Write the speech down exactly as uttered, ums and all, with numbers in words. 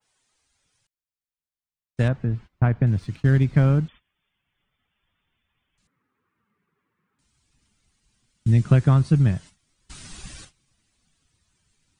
Step is type in the security code. And then click on Submit.